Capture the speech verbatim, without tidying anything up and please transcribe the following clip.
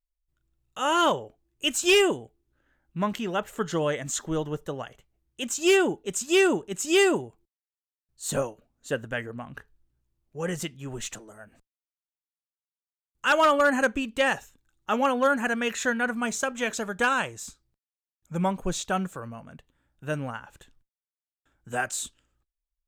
Oh, it's you! Monkey leapt for joy and squealed with delight. It's you! It's you! It's you! So, said the beggar monk, what is it you wish to learn? I want to learn how to beat death. I want to learn how to make sure none of my subjects ever dies. The monk was stunned for a moment, then laughed. That's,